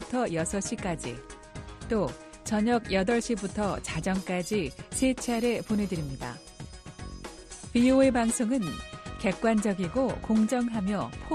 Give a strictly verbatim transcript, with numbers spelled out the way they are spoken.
시부터 여섯 시까지, 또 저녁 여덟 시부터 자정까지 세 차례 보내드립니다. 브이오에이 방송은 객관적이고 공정하며